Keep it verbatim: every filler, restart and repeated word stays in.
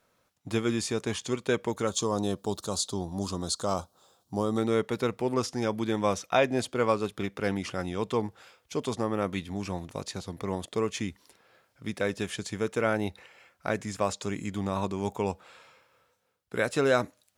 deväťdesiate štvrté pokračovanie podcastu Mužom es ká. Moje meno je Peter Podlesný a budem vás aj dnes prevádzať pri premýšľaní o tom, čo to znamená byť mužom v dvadsiatom prvom storočí. Vítajte všetci veteráni, aj tí z vás, ktorí idú náhodou okolo. Priatelia,